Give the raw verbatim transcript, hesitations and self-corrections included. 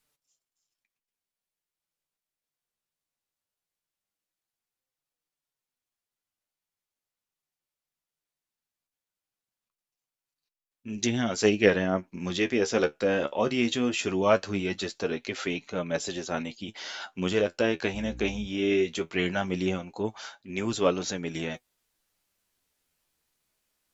जी हाँ, सही कह रहे हैं आप। मुझे भी ऐसा लगता है, और ये जो शुरुआत हुई है जिस तरह के फेक मैसेजेस आने की, मुझे लगता है कहीं ना कहीं ये जो प्रेरणा मिली है उनको न्यूज़ वालों से मिली है।